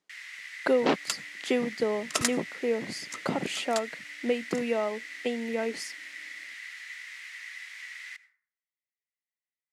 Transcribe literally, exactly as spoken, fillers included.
Gowt, jiwdo, niwclews, corsiog, meudwyol, einioes.